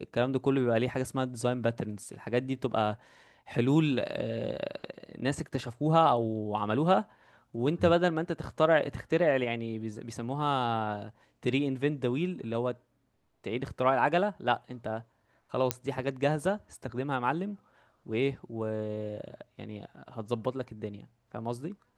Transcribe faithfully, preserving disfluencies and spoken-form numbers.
الكلام ده كله بيبقى ليه حاجه اسمها ديزاين باترنز. الحاجات دي بتبقى حلول آه، ناس اكتشفوها او عملوها، وانت بدل ما انت تخترع تخترع يعني بيز- بيسموها تري انفنت ذا ويل، اللي هو تعيد اختراع العجله. لا، انت خلاص دي حاجات جاهزه استخدمها يا معلم، وايه و يعني هتظبط لك الدنيا. فاهم قصدي؟